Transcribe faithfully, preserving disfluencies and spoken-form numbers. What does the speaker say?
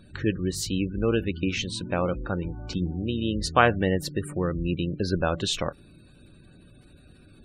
could receive notifications about upcoming team meetings five minutes before a meeting is about to start.